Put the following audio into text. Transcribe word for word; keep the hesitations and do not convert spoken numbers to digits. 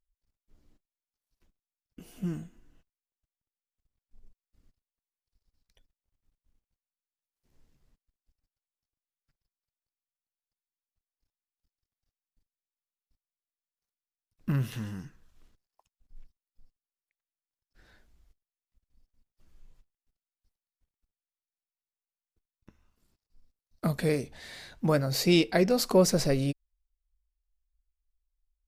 Hmm. Ujú. Ok, bueno, sí, hay dos cosas allí.